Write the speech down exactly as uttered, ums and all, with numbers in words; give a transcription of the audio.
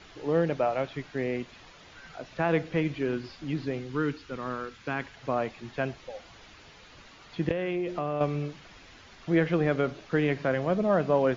learn about how to create uh, static pages using roots that are backed by Contentful. Today, um, we actually have a pretty exciting webinar. As always,